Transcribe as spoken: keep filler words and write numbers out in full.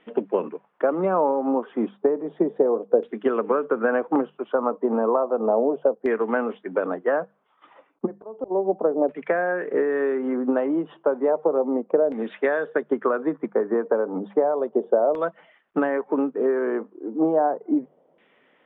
του πόντου. Καμιά όμως υστέρηση σε εορταστική λαμπρότητα δεν έχουμε στους ανά την Ελλάδα ναούς αφιερωμένους στην Παναγιά. Με πρώτο λόγο πραγματικά ε, οι ναοί στα διάφορα μικρά νησιά, στα κυκλαδίτικα ιδιαίτερα νησιά αλλά και σε άλλα, να έχουν ε, μια